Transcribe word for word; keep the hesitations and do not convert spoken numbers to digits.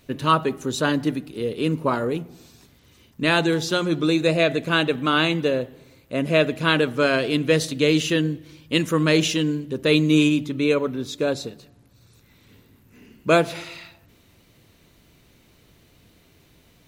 a topic for scientific uh, inquiry. Now there are some who believe they have the kind of mind uh, and have the kind of uh, investigation, information that they need to be able to discuss it. But